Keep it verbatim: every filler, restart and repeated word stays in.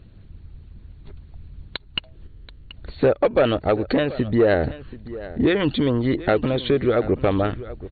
Se oba no agokansi bia ye ntumi nyi agona sodru agropama